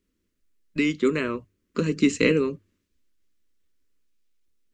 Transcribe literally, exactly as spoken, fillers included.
Đi chỗ nào? Có thể chia sẻ được không?